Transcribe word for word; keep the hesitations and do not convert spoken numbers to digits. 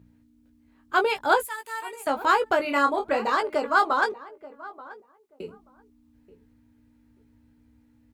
અમે અસાધારણ સફાઈ પરિણામો પ્રદાન કરવા માંગીએ છીએ.